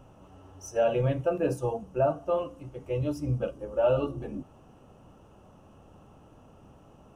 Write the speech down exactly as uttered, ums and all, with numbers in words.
Se alimentan de zooplancton y pequeños invertebrados bentónicos.